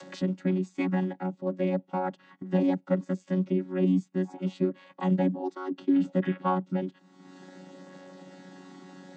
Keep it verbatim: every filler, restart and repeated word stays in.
Section twenty-seven uh, for their part, they have consistently raised this issue, and they've also accused the department